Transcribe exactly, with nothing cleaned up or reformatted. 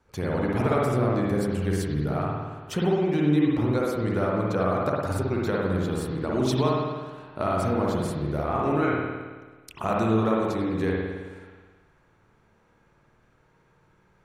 자, 우리 바다 같은 사람들이 됐으면 좋겠습니다. 최봉준님 반갑습니다. 문자 딱 다섯 글자 보내주셨습니다. 오십 원 아, 사용하셨습니다. 오늘 아들하고 지금 이제